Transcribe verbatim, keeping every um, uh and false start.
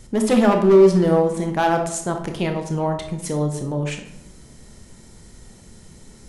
Mister Hale blew his nose and got up to snuff the candles in order to conceal his emotion.